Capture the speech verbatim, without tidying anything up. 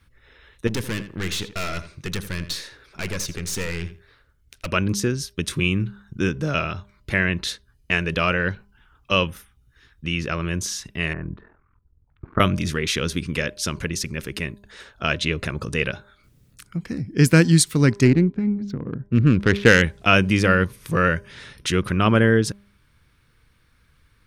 the different ratio, uh, the different, I guess you can say, abundances between the, the parent and the daughter of these elements. And from these ratios, we can get some pretty significant uh, geochemical data. Okay. Is that used for like dating things or? Mm-hmm, for sure. Uh, these are for geochronometers.